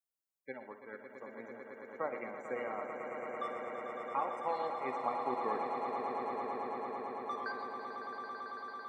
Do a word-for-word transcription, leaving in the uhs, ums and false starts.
Didn't work there for some reason. Try it again. Say, uh, how tall is Michael Jordan?